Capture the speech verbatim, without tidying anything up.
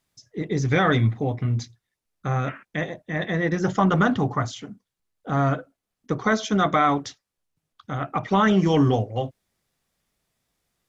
is very important, uh, and, and it is a fundamental question. Uh, the question about uh, applying your law